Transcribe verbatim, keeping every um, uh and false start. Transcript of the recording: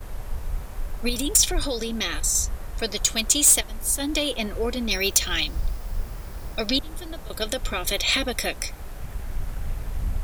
Readings for Holy Mass for the twenty-seventh Sunday in Ordinary Time. A reading from the book of the prophet Habakkuk.